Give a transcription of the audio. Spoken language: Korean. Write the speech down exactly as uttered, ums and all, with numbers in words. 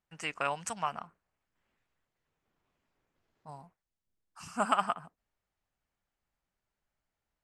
일 거야. 엄청 많아. 어.